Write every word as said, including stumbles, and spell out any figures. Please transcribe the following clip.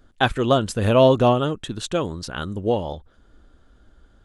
After lunch they had all gone out to the stones and the wall.